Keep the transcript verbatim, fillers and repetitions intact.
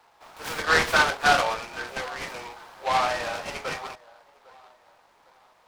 This is a great sounding pedal, and there's no reason why uh, anybody wouldn't